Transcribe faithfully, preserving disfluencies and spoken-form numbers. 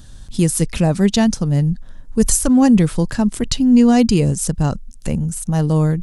He is a clever gentleman, with some wonderful comforting new ideas about things, my lord.